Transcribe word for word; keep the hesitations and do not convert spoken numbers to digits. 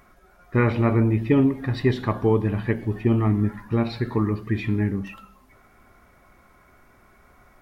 Tras la rendición casi escapó de la ejecución al mezclarse con los prisioneros.